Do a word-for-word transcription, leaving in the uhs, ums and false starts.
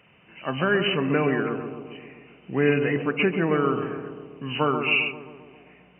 are very familiar with a particular verse